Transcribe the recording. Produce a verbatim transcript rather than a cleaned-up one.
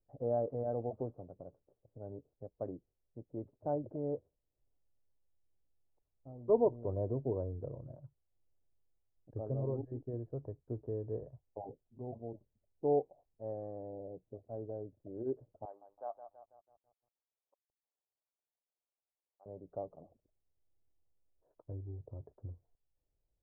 エーアイ、エーアイ ロボポジションだから、さすがに、やっぱり、機械系、ロボットね、どこがいいんだろうね。テクノロジー系でしょ、テック系で。ロボット、えーっと、最大級、会社、アメリカかな。スカイウォーターテクノロジー。